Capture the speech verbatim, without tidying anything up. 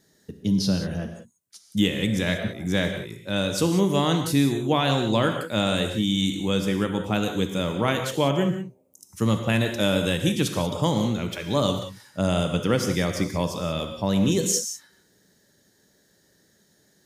inside our head. Yeah, exactly, exactly. Uh, so we'll move on to Weil Lark. Uh, he was a rebel pilot with a Riot Squadron from a planet uh, that he just called home, which I loved, uh, but the rest of the galaxy calls uh, Polyneus.